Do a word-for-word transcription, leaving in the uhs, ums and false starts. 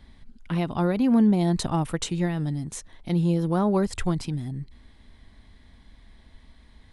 I have already one man to offer to your eminence, and he is well worth twenty men.